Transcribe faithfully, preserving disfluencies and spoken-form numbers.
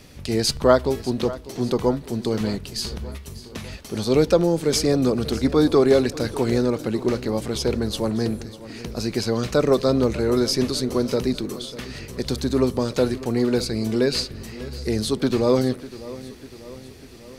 que es crackle punto com punto m x. Pues nosotros estamos ofreciendo, nuestro equipo editorial está escogiendo las películas que va a ofrecer mensualmente, así que se van a estar rotando alrededor de ciento cincuenta títulos. Estos títulos van a estar disponibles en inglés, en subtitulados en español.